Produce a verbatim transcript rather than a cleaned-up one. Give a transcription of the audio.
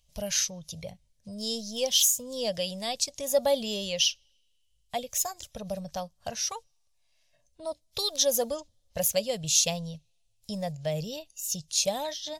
Прошу тебя, не ешь снега, иначе ты заболеешь. Александр пробормотал «хорошо», но тут же забыл про свое обещание. И на дворе сейчас же